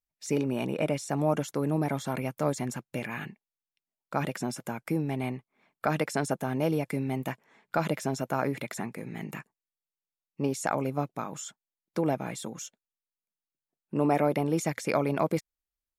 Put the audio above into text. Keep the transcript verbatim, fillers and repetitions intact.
Silmieni edessä muodostui numerosarja toisensa perään. kahdeksansataakymmenen, kahdeksansataaneljäkymmentä, kahdeksansataayhdeksänkymmentä. Niissä oli vapaus, tulevaisuus. Numeroiden lisäksi olin opiskellut